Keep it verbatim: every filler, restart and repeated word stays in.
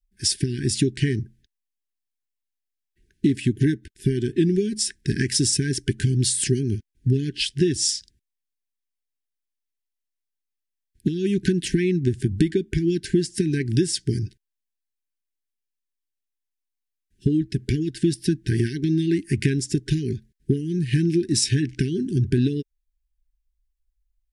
as far as you can. If you grip further inwards, the exercise becomes stronger. Watch this. Or you can train with a bigger power twister like this one. Hold the power twister diagonally against the towel. One handle is held down and below